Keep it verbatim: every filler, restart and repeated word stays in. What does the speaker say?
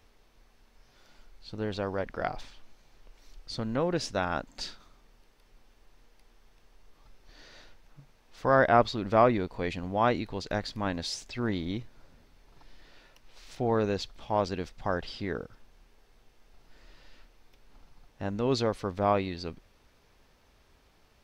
So there's our red graph. So notice that for our absolute value equation, y equals x minus three for this positive part here. And those are for values of